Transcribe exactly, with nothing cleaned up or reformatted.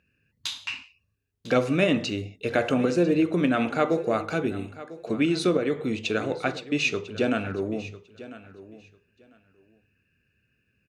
Gavumenti ekatongoza ebiri ikumi na mukaaga okwa kabiri kuba izooba ry'okwijukiraho Archbishop Janan Luwum.